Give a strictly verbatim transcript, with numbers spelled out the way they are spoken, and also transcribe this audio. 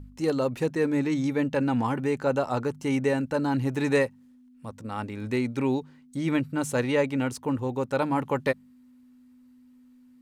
ವ್ಯಕ್ತಿಯ ಲಭ್ಯತೆಯ ಮೇಲೆ ಈವೆಂಟನ್ನ ಮಾಡ್ಬೇಕಾದ ಅಗತ್ಯ ಇದೆ ಅಂತ ನಾನ್ ಹೆದ್ರಿದೆ ಮತ್ ನಾನ್ ಇಲ್ದೇ ಇದ್ರೂ ಈವೆಂಟ್ನ ಸರ್ಯಾಗಿ ನಡ್ಸ್ಕೊಂಡ್ ಹೋಗೋ ತರ ಮಾಡ್ಕೊಟ್ಟೆ.